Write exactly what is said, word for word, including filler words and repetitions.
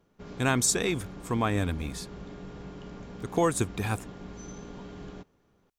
and I'm saved from my enemies. The cords of death